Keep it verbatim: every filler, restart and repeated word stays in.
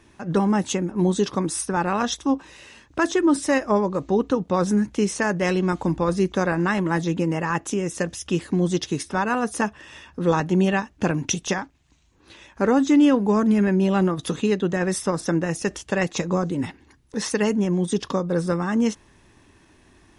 domaćem muzičkom stvaralaštvu, pa ćemo se ovoga puta upoznati sa delima kompozitora najmlađe generacije srpskih muzičkih stvaralaca Vladimira Trnčića. Rođen je u Gornjem Milanovcu hiljadu devetsto osamdeset treće. godine. Srednje muzičko obrazovanje